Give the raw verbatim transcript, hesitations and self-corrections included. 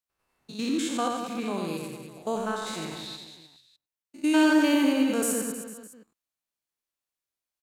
yirmi Şubat iki bin on yedi Orhan Şener. Dünyanın en önemli basın